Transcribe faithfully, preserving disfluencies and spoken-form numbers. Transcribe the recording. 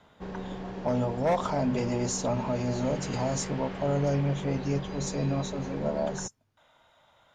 آیا واقعاً بدبستان‌های ذاتی هست که با پارادایم فعلی توسعه ناسازگار است؟